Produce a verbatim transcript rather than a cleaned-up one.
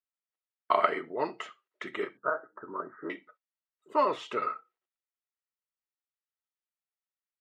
I want to get back to my sheep faster.